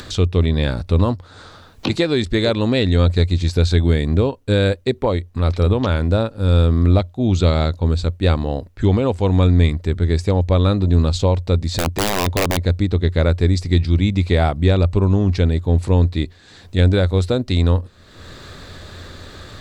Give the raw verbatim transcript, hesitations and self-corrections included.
sottolineato, no? Ti chiedo di spiegarlo meglio anche a chi ci sta seguendo. Eh, e poi un'altra domanda, ehm, l'accusa, come sappiamo, più o meno formalmente, perché stiamo parlando di una sorta di sentenza, non ancora ben capito che caratteristiche giuridiche abbia la pronuncia nei confronti di Andrea Costantino,